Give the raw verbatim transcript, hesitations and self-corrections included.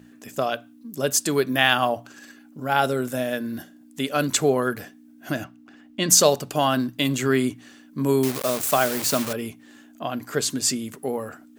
They thought, let's do it now rather than the untoward well, insult upon injury move of firing somebody on Christmas Eve or